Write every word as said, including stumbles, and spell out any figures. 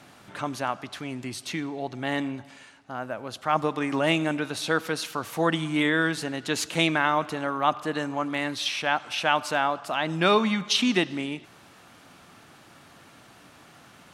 comes out between these two old men uh, that was probably laying under the surface for forty years, and it just came out and erupted, and one man shout, shouts out, "I know you cheated me."